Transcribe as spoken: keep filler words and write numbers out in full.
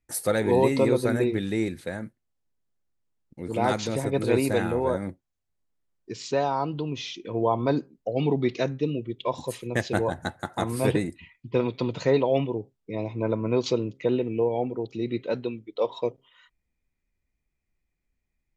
بس طالع وهو بالليل طالع يوصل هناك بالليل. بالليل، فاهم؟ ويكون بالعكس، عدى في مثلا حاجات اتناشر غريبة اللي ساعة، هو فاهم؟ الساعة عنده مش هو عمال عمره بيتقدم وبيتأخر في نفس الوقت. عمال حرفيا. انت انت متخيل عمره؟ يعني احنا لما نوصل نتكلم اللي هو عمره تلاقيه بيتقدم وبيتأخر.